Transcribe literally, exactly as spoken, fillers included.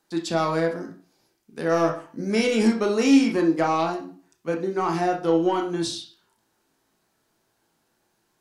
However, there are many who believe in God but do not have the oneness